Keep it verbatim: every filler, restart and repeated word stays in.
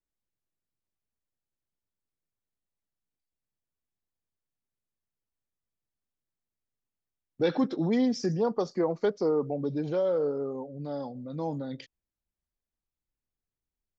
Bah écoute, oui, c'est bien parce que en fait, euh, bon bah déjà, euh, on a on- maintenant on a un